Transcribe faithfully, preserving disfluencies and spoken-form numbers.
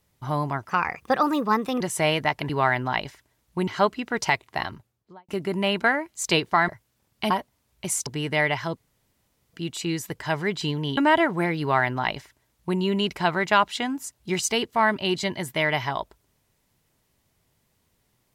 home, or car, but only one thing to say that can do our in life. We help you protect them. Like a good neighbor, State Farm, and that is still be there to help you choose the coverage you need. No matter where you are in life, when you need coverage options, your State Farm agent is there to help.